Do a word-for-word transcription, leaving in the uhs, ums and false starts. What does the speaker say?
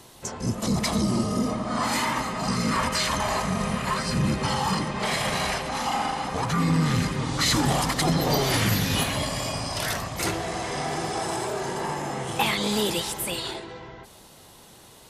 Erledigt sie.